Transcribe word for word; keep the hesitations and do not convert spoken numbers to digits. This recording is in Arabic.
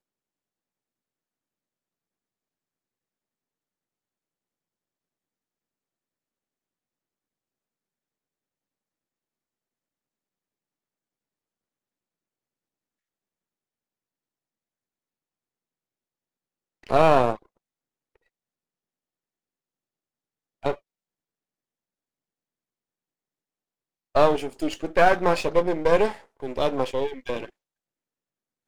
اه اه آه، ما شفتوش. كنت قاعد مع شباب امبارح كنت قاعد مع شباب امبارح